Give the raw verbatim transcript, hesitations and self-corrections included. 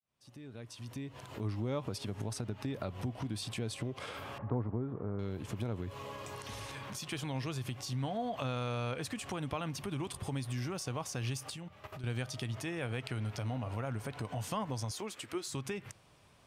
Réactivité aux joueurs parce qu'il va pouvoir s'adapter à beaucoup de situations dangereuses, euh, il faut bien l'avouer. Situation dangereuse effectivement. Euh, Est-ce que tu pourrais nous parler un petit peu de l'autre promesse du jeu, à savoir sa gestion de la verticalité avec euh, notamment bah, voilà, le fait qu'enfin dans un Souls tu peux sauter?